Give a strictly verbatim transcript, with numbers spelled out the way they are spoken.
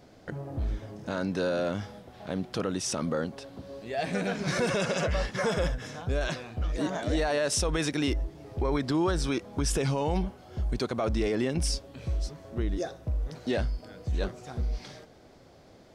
and uh, I'm totally sunburned. Yeah. yeah. yeah. Yeah, yeah. So basically, what we do is we we stay home. We talk about the aliens. Really. Yeah. Yeah. Yeah.